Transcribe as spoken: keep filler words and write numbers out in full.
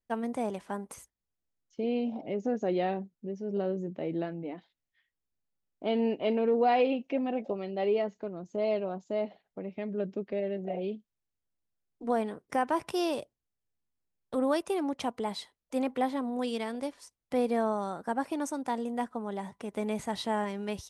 Básicamente de elefantes. Sí, eso es allá, de esos lados de Tailandia. En, en Uruguay, ¿qué me recomendarías conocer o hacer? Por ejemplo, tú que eres de ahí. Bueno, capaz que Uruguay tiene mucha playa. Tiene playas muy grandes, pero capaz que no son tan lindas como las que tenés allá en México.